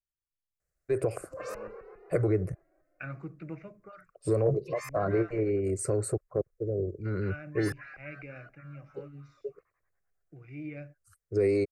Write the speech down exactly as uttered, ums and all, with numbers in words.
تحفه، بحبه جدا. انا كنت بفكر خصوصا هو بيتحط ان انا عليه صو سكر كده و... م- م. قول. اعمل حاجة تانية خالص، وهي زي ايه؟